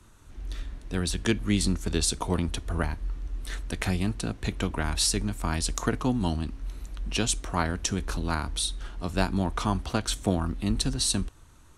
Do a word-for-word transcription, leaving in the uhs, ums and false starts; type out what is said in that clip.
There is a good reason for this according to Peratt. The Kayenta pictograph signifies a critical moment just prior to a collapse of that more complex form into the simple